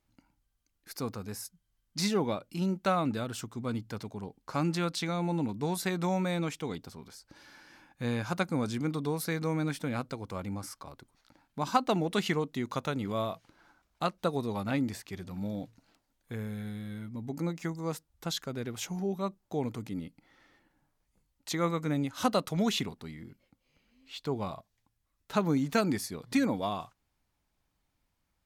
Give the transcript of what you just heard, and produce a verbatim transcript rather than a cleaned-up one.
ふつおたです。次女がインターンである職場に行ったところ、漢字は違うものの同姓同名の人がいたそうです。えー、畑くんは自分と同姓同名の人に会ったことはありますかということ、まあ、畑元博っていう方には会ったことがないんですけれども、えーまあ、僕の記憶が確かであれば小学校の時に違う学年に畑智博という人が多分いたんですよ。っていうのは